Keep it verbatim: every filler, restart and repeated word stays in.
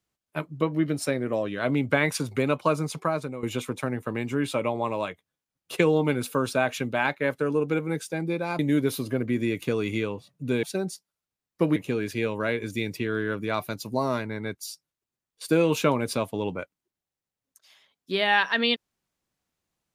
but we've been saying it all year. I mean, Banks has been a pleasant surprise. I know he's just returning from injury, so I don't want to like kill him in his first action back after a little bit of an extended app. We knew this was going to be the Achilles heel, the sense, but we Achilles heel, right, is the interior of the offensive line, and it's still showing itself a little bit. Yeah, I mean,